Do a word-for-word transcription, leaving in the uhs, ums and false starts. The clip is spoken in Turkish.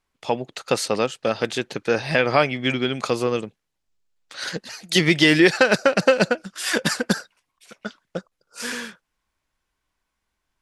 Pamuklu kasalar. Ben Hacettepe herhangi bir bölüm kazanırım gibi geliyor.